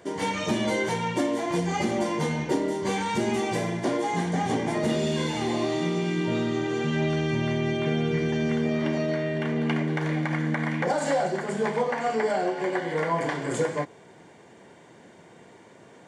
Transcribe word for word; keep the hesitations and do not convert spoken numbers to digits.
Gracias, entonces yo puedo dar lugar a un tema que grabamos en el tercer